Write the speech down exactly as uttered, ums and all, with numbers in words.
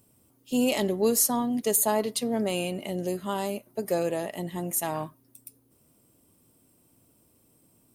He and Wusong decided to remain in Luhai Pagoda in Hangzhou.